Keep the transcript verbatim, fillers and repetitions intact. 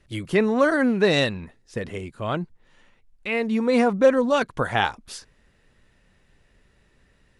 "You can learn then," said Hacon, "and you may have better luck, perhaps."